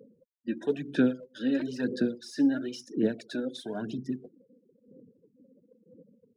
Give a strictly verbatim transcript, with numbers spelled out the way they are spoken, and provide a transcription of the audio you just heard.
Des producteurs, réalisateurs, scénaristes et acteurs sont invités.